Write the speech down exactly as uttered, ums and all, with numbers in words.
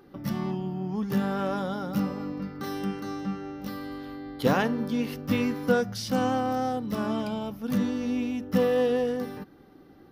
Κι αγγιχτή θα ξαναβρείτε